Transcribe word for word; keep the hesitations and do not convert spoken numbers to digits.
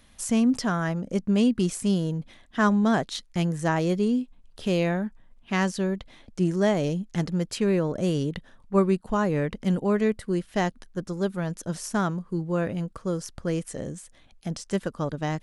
Same time, it may be seen how much anxiety, care, hazard, delay, and material aid were required in order to effect the deliverance of some who were in close places and difficult of access.